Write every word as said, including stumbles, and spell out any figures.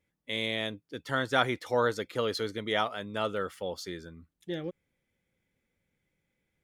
and it turns out he tore his Achilles, so he's going to be out another full season. Yeah. What-